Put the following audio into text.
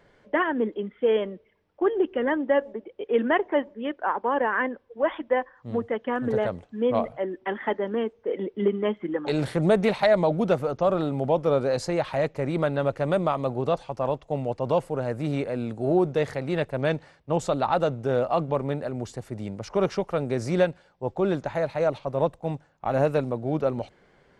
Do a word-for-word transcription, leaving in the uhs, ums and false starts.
دعم الإنسان، كل الكلام ده المركز بيبقى عبارة عن وحدة متكاملة, متكاملة. من آه. الخدمات للناس اللي موجودة. الخدمات دي الحقيقة موجودة في إطار المبادرة الرئاسية حياة كريمة، إنما كمان مع مجهودات حضراتكم وتضافر هذه الجهود ده يخلينا كمان نوصل لعدد أكبر من المستفيدين. بشكرك شكرا جزيلا وكل التحية الحقيقة لحضراتكم على هذا المجهود المحترم.